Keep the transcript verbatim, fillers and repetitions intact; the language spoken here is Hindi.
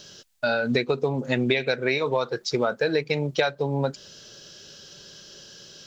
अ, देखो तुम एमबीए कर रही हो बहुत अच्छी बात है, लेकिन क्या तुम